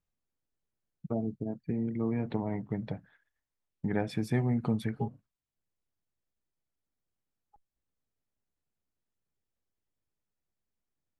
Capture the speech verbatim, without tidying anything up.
Vale, ya te lo voy a tomar en cuenta. Gracias, eh, buen consejo.